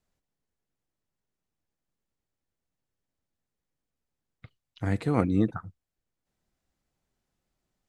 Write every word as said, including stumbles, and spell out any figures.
Ay, qué bonito.